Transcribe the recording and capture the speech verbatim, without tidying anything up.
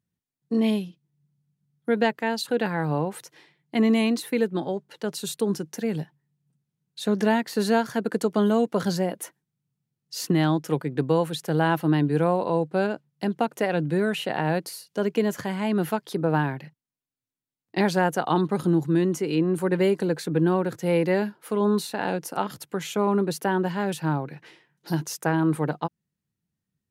Nee. Rebecca schudde haar hoofd en ineens viel het me op dat ze stond te trillen. Zodra ik ze zag, heb ik het op een lopen gezet. Snel trok ik de bovenste la van mijn bureau open en pakte er het beursje uit dat ik in het geheime vakje bewaarde. Er zaten amper genoeg munten in voor de wekelijkse benodigdheden voor ons uit acht personen bestaande huishouden. Laat staan voor de